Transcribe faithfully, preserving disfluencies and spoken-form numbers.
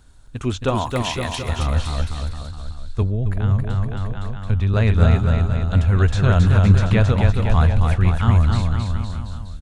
It was dark as she entered the house. The walk out, her delay there, and her return having together occupied three hours.